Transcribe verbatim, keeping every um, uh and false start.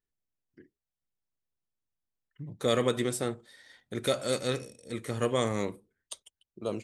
الكهرباء دي مثلا، الك... الكهرباء، لا